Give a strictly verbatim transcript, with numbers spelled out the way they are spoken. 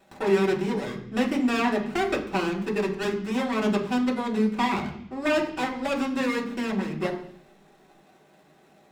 Toyota dealer, making now the perfect time to get a great deal on a dependable new car, like a legendary Camry.